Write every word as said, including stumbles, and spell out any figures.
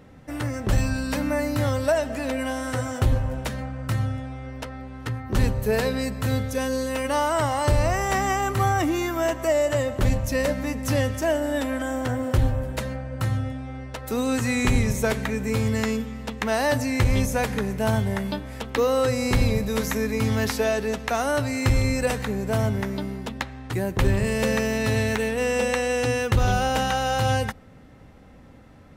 दिल नहीं लगना जिथे भी तू चलना है माही मैं तेरे पीछे पीछे चलना। तू जी सकदी नहीं मैं जी सकदा नहीं कोई दूसरी मैं शर्तां भी रखदा नहीं। क्या तेरे